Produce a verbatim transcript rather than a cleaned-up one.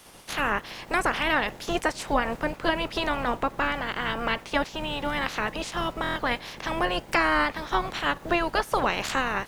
ค่ะนอกจากให้เราเนี่ยพี่จะชวนเพื่อนๆพี่ๆน้องๆป้าๆน้าอามาเที่ยวที่นี่ด้วยนะคะพี่ชอบมากเลยทั้งบริการทั้งห้องพักวิวก็สวยค่ะ